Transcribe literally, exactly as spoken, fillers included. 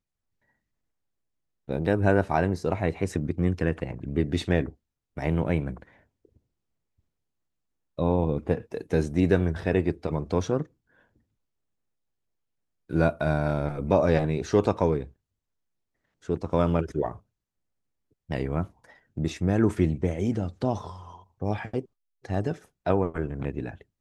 جاب هدف عالمي الصراحه، يتحسب باتنين تلاته يعني ب- بشماله، مع انه ايمن. اه ت- ت- تسديده من خارج ال تمنتاشر. لا آه بقى يعني شوطه قويه، شوطه قويه مرفوعه. ايوه، بشماله في البعيده طخ، راحت. هدف اول للنادي الاهلي.